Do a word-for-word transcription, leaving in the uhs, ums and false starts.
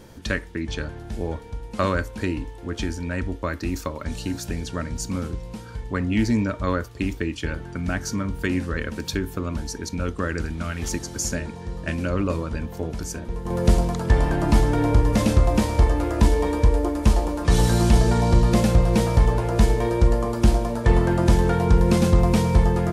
Protect feature, or O F P, which is enabled by default and keeps things running smooth. When using the O F P feature, the maximum feed rate of the two filaments is no greater than ninety-six percent and no lower than four percent.